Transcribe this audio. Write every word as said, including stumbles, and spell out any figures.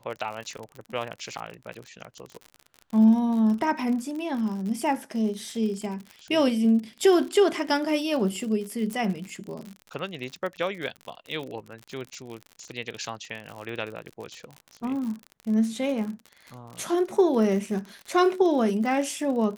或者打完球或者不知道想吃啥，一般就去那儿坐坐。哦，大盘鸡面哈，那下次可以试一下，因为我已经就就他刚开业，我去过一次，就再也没去过了。可能你离这边比较远吧，因为我们就住附近这个商圈，然后溜达溜达就过去了。哦，原来是这样。嗯、川铺我也是，川铺我应该是我